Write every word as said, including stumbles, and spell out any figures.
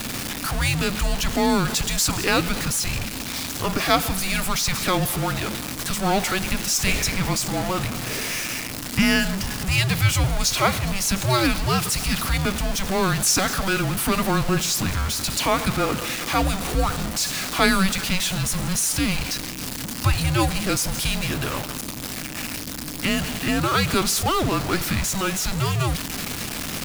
Kareem Abdul-Jabbar to do some advocacy on behalf of the University of California, because we're all trying to get the state to give us more money. And the individual who was talking to me said, boy, I'd love to get Kareem Abdul-Jabbar in Sacramento in front of our legislators to talk about how important higher education is in this state. But you know he has leukemia now. And, and I got a smile on my face, and I said, no, no,